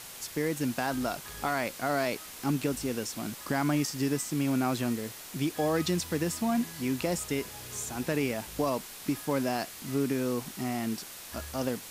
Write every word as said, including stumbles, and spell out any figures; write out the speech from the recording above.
Spirits and bad luck. Alright, alright. I'm guilty of this one. Grandma used to do this to me when I was younger. The origins for this one, you guessed it, Santeria. Well, before that, voodoo and uh, other